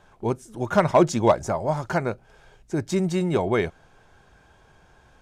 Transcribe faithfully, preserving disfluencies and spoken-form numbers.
我我看了好几个晚上，哇，看了这个津津有味。